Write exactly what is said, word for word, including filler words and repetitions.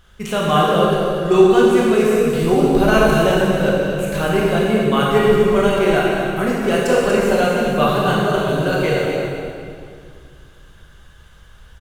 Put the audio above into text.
तिचा मालक लोकांचे पैसे घेऊन फरार झाल्यानंतर स्थानिकांनी मागेपुढेपणा केला आणि त्याच्या परिसरातील वाहनांवर हल्ला केला.